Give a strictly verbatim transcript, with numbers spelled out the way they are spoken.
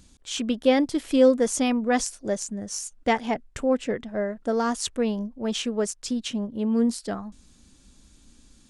She began to feel the same restlessness that had tortured her the last spring when she was teaching in Moonstone.